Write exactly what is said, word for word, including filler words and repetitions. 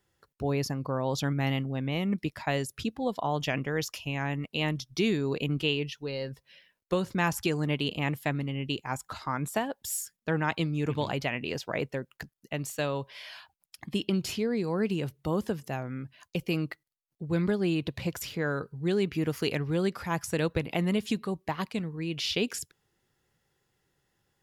boys and girls or men and women, because people of all genders can and do engage with both masculinity and femininity as concepts. They're not immutable mm-hmm. identities, right? They're, and so the interiority of both of them, I think Wimberly depicts here really beautifully and really cracks it open. And then if you go back and read Shakespeare,